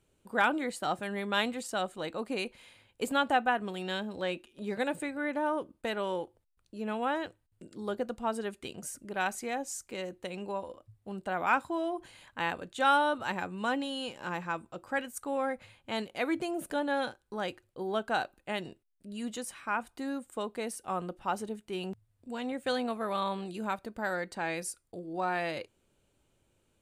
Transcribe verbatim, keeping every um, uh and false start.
ground yourself and remind yourself, like, okay, it's not that bad, Melina. Like, you're gonna figure it out, pero you know what? Look at the positive things. Gracias que tengo un trabajo, I have a job, I have money, I have a credit score, and everything's gonna, like, look up. And you just have to focus on the positive thing. When you're feeling overwhelmed, you have to prioritize what